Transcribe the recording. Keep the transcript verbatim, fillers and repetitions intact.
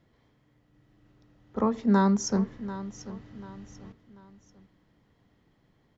про финансы